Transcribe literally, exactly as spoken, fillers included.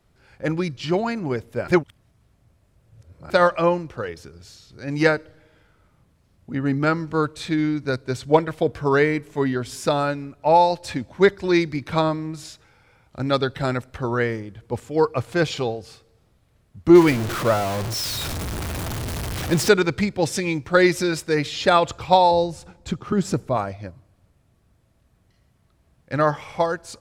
And we join with them with our own praises. And yet, we remember too that this wonderful parade for your Son all too quickly becomes another kind of parade before officials, booing crowds. Instead of the people singing praises, they shout calls to crucify him. And our hearts